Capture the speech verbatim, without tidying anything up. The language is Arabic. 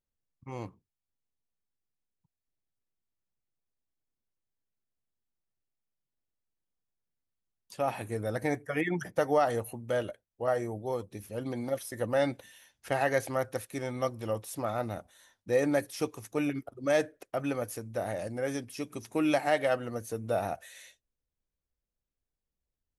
مم. صح كده، لكن التغيير محتاج وعي، خد بالك، وعي وجهد في علم النفس كمان. في حاجة اسمها التفكير النقدي، لو تسمع عنها. ده انك تشك في كل المعلومات قبل ما تصدقها، يعني لازم تشك في كل حاجة قبل ما تصدقها.